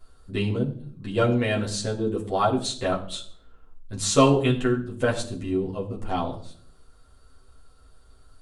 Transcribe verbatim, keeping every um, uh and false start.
Demon, the young man ascended a flight of steps and so entered the vestibule of the palace.